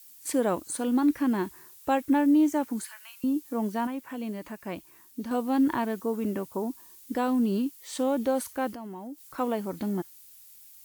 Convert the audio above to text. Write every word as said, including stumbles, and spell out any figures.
सोराव सलमान खानआ पार्टनारनि जाफुंसारनायनि रंजानाय फालिनो थाखाय धवन आरो गबिन्दखौ गावनि श' दस का दमआव खावलायहरदोंमोन।